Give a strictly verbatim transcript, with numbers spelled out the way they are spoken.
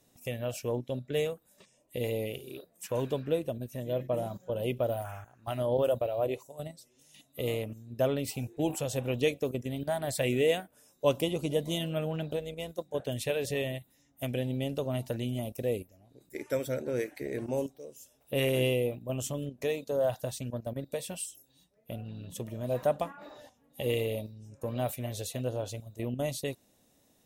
generar su autoempleo, eh, su autoempleo y también generar para, por ahí para mano de obra para varios jóvenes, eh, darles impulso a ese proyecto que tienen ganas, esa idea, o aquellos que ya tienen algún emprendimiento, potenciar ese emprendimiento con esta línea de crédito, ¿no? ¿Estamos hablando de qué montos? Eh, bueno, son créditos de hasta cincuenta mil pesos en su primera etapa, eh, con una financiación de hasta cincuenta y un meses.